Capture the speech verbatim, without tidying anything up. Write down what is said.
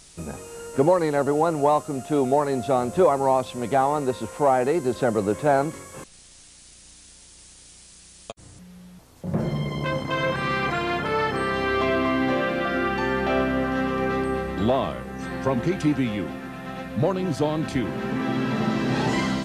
Good morning, everyone. Welcome to Mornings on two. I'm Ross McGowan. This is Friday, December the tenth. Live from K T V U, Mornings on two.